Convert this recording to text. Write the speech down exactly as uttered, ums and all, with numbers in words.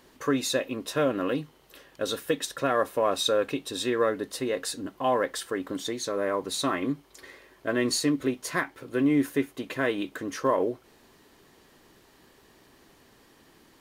preset internally as a fixed clarifier circuit to zero the T X and R X frequency, so they are the same, and then simply tap the new fifty K control